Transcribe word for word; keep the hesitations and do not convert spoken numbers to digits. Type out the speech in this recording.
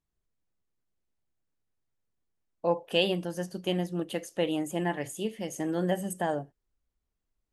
Ok, entonces tú tienes mucha experiencia en arrecifes. ¿En dónde has estado?